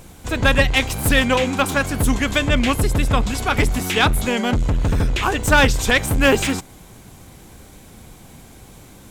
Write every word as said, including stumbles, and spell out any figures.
In deine Eckzähne, um das Feste zu gewinnen, muss ich dich noch nicht mal richtig ernst nehmen. Alter, ich check's nicht. Ich